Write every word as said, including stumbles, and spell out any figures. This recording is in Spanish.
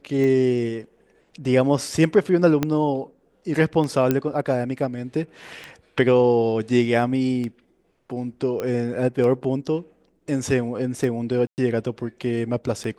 que, digamos, siempre fui un alumno irresponsable co- académicamente, pero llegué a mi punto, eh, al peor punto en, segu- en segundo de bachillerato porque me aplacé